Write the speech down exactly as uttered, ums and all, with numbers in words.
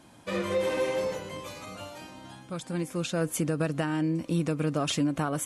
Poštovani slušaoci, dobar dan i dobrodošli na talas